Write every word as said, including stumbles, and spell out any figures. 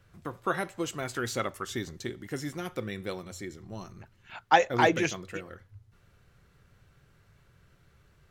Perhaps Bushmaster is set up for season two because he's not the main villain of season one. I, I just on the trailer.